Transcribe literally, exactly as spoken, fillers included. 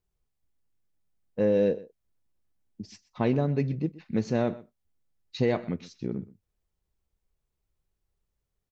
Ee, Tayland'a gidip mesela şey yapmak istiyorum.